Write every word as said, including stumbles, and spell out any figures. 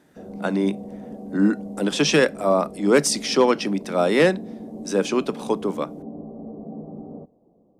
אני, אני חושב שהיועץ תקשורת שמתראיין, זה האפשרות הפחות טובה.